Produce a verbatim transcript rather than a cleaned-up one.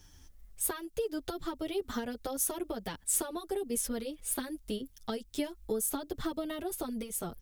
ଶାନ୍ତିଦୂତ ଭାବରେ ଭାରତ ସର୍ବଦା ସମଗ୍ର ବିଶ୍ୱରେ ଶାନ୍ତି, ଐକ୍ୟ ଓ ସଦ୍ଭାବନାର ସନ୍ଦେଶ